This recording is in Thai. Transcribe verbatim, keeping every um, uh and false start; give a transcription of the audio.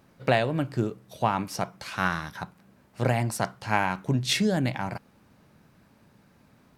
แปลว่ามันคือความศรัทธาครับแรงศรัทธาคุณเชื่อในอะไร